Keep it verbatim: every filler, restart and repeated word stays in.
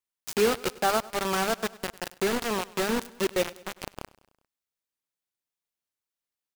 estava formada per sensacions, emocions i pensaments.